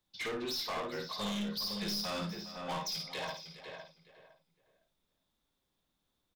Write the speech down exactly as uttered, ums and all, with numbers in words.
George's father claims his son wants him dead.